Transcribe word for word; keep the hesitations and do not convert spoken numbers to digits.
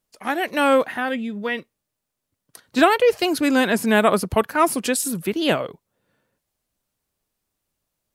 I don't know how you went. Did I do things we learned as an adult as a podcast or just as a video?